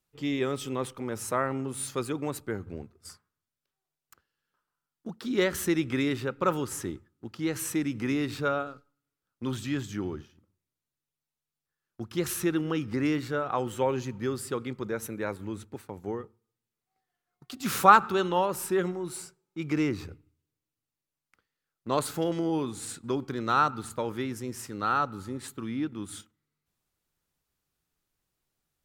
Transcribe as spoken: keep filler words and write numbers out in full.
que, antes de nós começarmos, fazer algumas perguntas. O que é ser igreja para você? O que é ser igreja nos dias de hoje? O que é ser uma igreja aos olhos de Deus? Se alguém puder acender as luzes, por favor. O que de fato é nós sermos igreja? Nós fomos doutrinados, talvez ensinados, instruídos